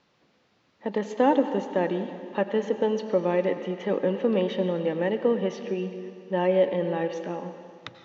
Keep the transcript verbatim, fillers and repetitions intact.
At the start of the study, participants provided detailed information on their medical history, diet, and lifestyle.